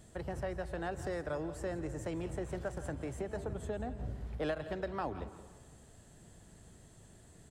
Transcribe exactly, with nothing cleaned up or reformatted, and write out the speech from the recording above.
La emergencia habitacional se traduce en dieciséis mil seiscientas sesenta y siete soluciones en la región del Maule.